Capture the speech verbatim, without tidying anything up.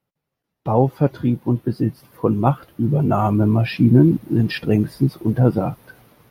Bau, Vertrieb und Besitz von Machtübernahmemaschinen sind strengstens untersagt.